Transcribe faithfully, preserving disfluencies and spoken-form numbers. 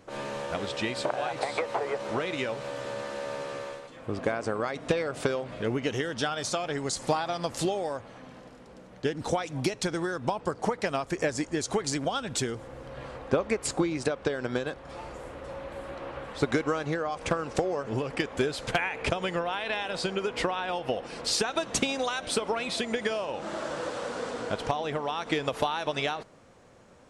That was Jason White's radio. Those guys are right there, Phil. Yeah, we could hear Johnny Sauter. He was flat on the floor. Didn't quite get to the rear bumper quick enough, as, he, as quick as he wanted to. They'll get squeezed up there in a minute. It's a good run here off turn four. Look at this pack coming right at us into the tri-oval. seventeen laps of racing to go. That's Paulie Haraka in the five on the outside.